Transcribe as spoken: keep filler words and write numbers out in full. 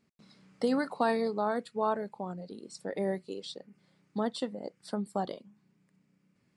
They require large water quantities for irrigation, much of it from flooding.